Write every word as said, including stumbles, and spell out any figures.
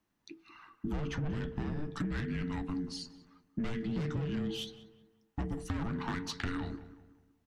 Virtually all Canadian ovens make Lego use of the Fahrenheit scale.